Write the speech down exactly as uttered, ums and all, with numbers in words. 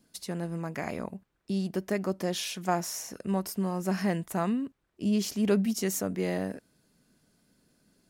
one wymagają. I do tego też was mocno zachęcam. I jeśli robicie sobie